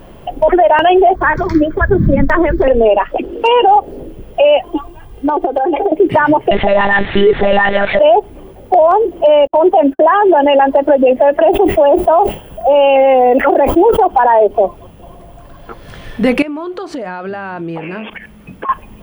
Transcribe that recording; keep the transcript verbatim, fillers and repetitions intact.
volverán a ingresar dos mil cuatrocientas enfermeras. Pero eh, nosotros necesitamos que se garantice la con eh, contemplando en el anteproyecto de presupuesto eh, los recursos para eso. ¿De qué monto se habla, Mirna?